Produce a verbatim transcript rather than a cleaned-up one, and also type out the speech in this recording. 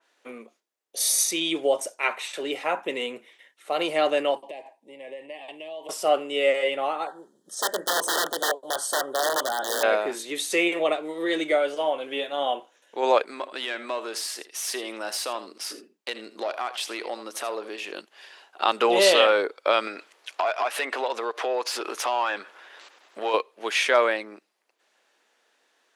um, see what's actually happening. Funny how they're not that, you know, they're now, now all of a sudden, yeah, you know, I, second thoughts, I don't think I want my son going about it, because yeah. you've seen what really goes on in Vietnam. Well, like, you know, mothers seeing their sons in, like, actually on the television. And also, yeah. um, I, I think a lot of the reporters at the time were, were showing